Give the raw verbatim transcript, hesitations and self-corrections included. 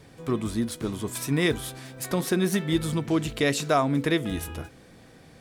produzidos pelos oficineiros, estão sendo exibidos no podcast da Alma Entrevista.